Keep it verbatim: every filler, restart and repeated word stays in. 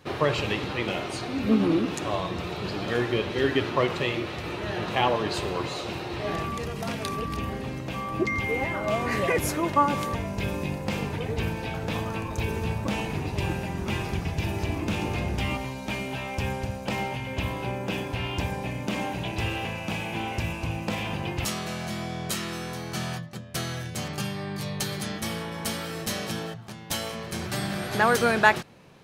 Fresh and eat peanuts. Mm-hmm. Um, this is a very good, very good protein and calorie source. Yeah. Oh, yeah. It's so hot. Now we're going back